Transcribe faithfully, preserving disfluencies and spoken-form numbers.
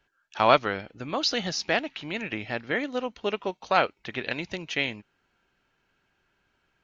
However, the mostly Hispanic community had very little political clout to get anything changed.